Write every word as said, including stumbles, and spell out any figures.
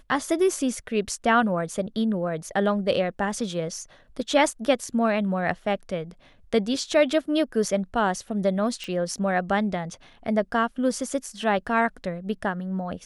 As the disease creeps downwards and inwards along the air passages, the chest gets more and more affected. The discharge of mucus and pus from the nostrils more abundant, and the cough loses its dry character, becoming moist.